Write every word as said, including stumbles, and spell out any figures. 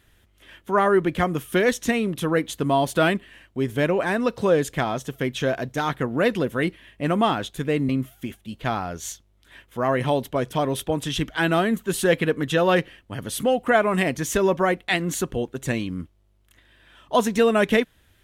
Ferrari will become the first team to reach the milestone, with Vettel and Leclerc's cars to feature a darker red livery in homage to their nineteen fifty cars. Ferrari holds both title sponsorship and owns the circuit at Mugello. We'll have a small crowd on hand to celebrate and support the team. Aussie Dylan O'Keefe